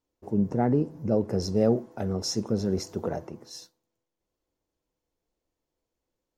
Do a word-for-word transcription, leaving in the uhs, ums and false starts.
Al contrari del que es veu en els cicles aristocràtics.